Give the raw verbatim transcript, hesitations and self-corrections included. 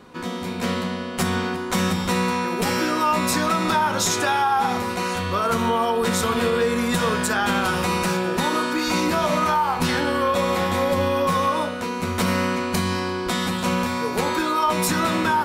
won't be long till I'm out of style, but I'm always on your radio dial. I wanna be your rock and roll. It won't be long till I'm out